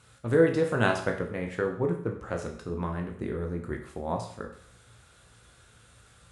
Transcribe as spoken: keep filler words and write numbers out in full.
A very different aspect of nature would have been present to the mind of the early Greek philosopher.